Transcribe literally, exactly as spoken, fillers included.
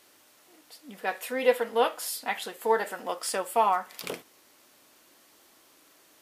You've got three different looks, actually four different looks so far.